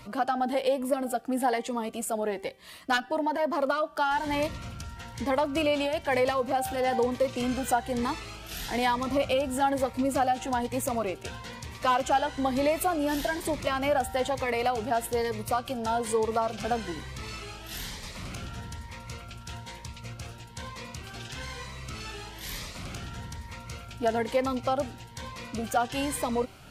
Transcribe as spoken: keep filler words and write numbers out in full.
अपघातामध्ये एक जण जखमी झाल्याची माहिती समोर येते। नागपूरमध्ये भरधाव कारने धडक दिलेली आहे कडेला उभ्या असलेल्या दोन ते तीन दुचाकींना आणि यामध्ये एक जण जखमी झाल्याची माहिती समोर येते। कार चालक महिलेचं नियंत्रण सुटल्याने रस्त्याच्या कडेला उभ्या असलेल्या दुचाकींना जोरदार धडक दिली। या धडकेनंतर दुचाकी समोर